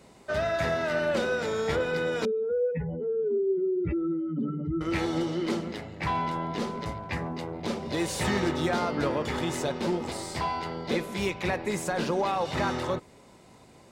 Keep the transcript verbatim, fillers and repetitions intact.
Déçu, le diable reprit sa course et fit éclater sa joie aux quatre